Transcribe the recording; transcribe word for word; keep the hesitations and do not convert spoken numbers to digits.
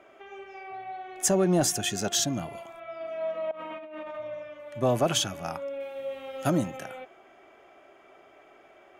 Całe miasto się zatrzymało, bo Warszawa pamięta.